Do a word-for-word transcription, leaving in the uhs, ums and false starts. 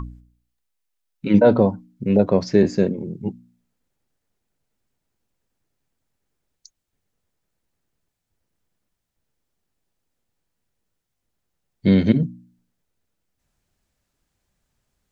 D'accord, d'accord, c'est, c'est... Mhm.